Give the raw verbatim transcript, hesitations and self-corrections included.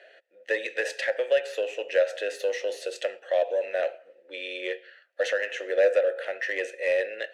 the this type of like social justice, social system problem that we are starting to realize that our country is in